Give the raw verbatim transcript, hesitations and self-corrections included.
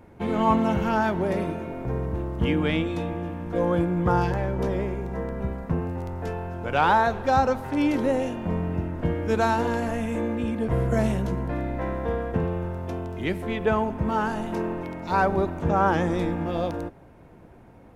On the highway, you ain't going my way, but I've got a feeling that I need a friend. If you don't mind, I will climb up